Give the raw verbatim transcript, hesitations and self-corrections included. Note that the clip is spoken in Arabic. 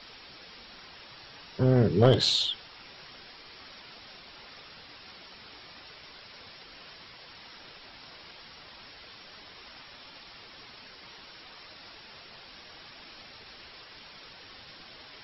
Mm, nice.